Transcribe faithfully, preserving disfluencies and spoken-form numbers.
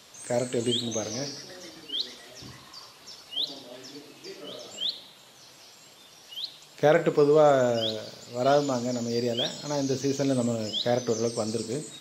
Carrot எப்படி இருக்குன்னு பாருங்கள். கேரட்டு பொதுவாக வராதுமாங்க நம்ம ஏரியாவில், ஆனால் இந்த சீசனில் நம்ம கேரட் ஓரளவுக்கு வந்திருக்கு.